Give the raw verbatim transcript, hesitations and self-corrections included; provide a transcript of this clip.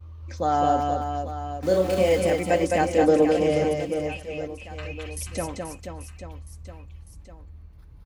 club, little kids, everybody's got their little kids. Don't, don't, don't, don't, don't.